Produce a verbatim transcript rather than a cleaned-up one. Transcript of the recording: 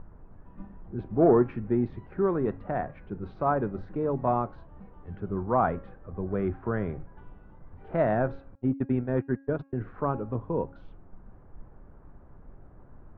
This board should be securely attached to the side of the scale box and to the right of the weigh frame. Calves need to be measured just in front of the hooks.